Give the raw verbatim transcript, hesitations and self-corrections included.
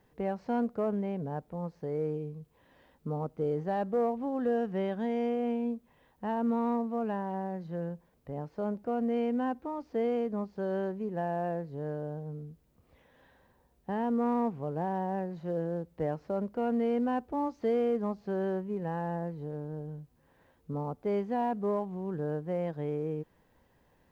Personne connaît ma pensée. Montez à bord, vous le verrez. À mon volage, personne connaît ma pensée dans ce village. À mon volage, personne connaît ma pensée dans ce village. Montez à bord, vous le verrez.